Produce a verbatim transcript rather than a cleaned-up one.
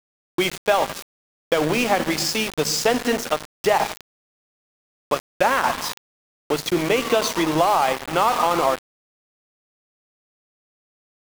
we felt that we had received the sentence of death. But that was to make us rely not on our